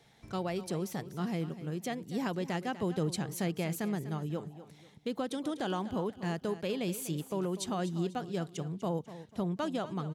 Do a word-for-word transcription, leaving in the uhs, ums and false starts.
各位早晨，我係陸女珍，以下為大家報道詳細嘅新聞內容。美國總統特朗普誒到比利時布魯塞爾北約總部同北約盟